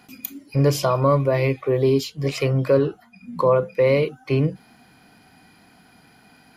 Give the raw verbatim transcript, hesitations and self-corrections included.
In the summer, Vahid released the single "Golpe Din".